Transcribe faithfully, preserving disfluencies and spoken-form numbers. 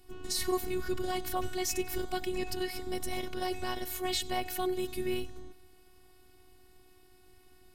Schroef uw gebruik van plastic verpakkingen terug met de herbruikbare Freshbag van Liquid.